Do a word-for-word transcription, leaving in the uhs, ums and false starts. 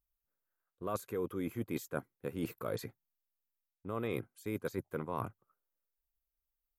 Laskeutui hytistä ja hihkaisi. No niin, siitä sitten vaan.